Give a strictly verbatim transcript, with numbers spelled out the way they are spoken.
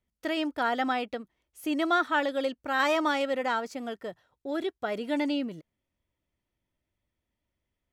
ഇത്രയും കാലമായിട്ടും സിനിമാ ഹാളുകളിൽ പ്രായമായവരുടെ ആവശ്യങ്ങൾക്ക് ഒരു പരിഗണനയും ഇല്ല.